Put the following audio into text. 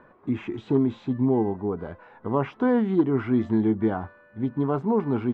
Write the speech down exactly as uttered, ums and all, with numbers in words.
семьдесят седьмого года. Во что я верю, жизнь любя? Ведь невозможно жить